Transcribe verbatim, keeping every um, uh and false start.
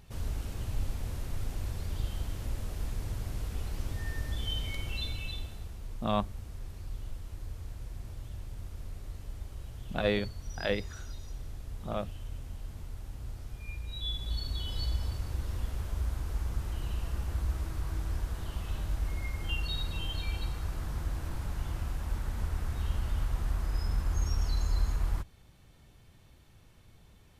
اه ايوه ايوه. اه